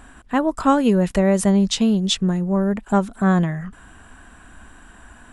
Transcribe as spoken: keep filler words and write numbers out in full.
I will call you if there is any change, my word of honor.